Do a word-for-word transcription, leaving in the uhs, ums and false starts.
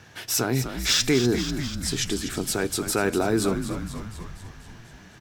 Sei still, zischte sie von Zeit zu Zeit leise.